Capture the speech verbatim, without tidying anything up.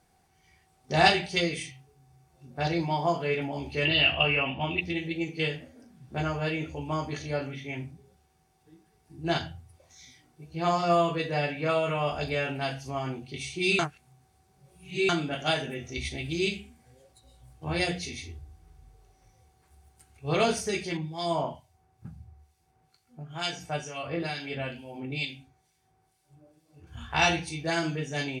درکش برای ماها غیر ممکنه. آیا ما میتونیم بگیم که بنابراین خب ما بیخیال میشیم؟ نه. یا به دریا را اگر نتوان کشید هم به قدر تشنگی باید چشید. درسته که ما از فضائل امیرالمومنین هر چی دم بزنیم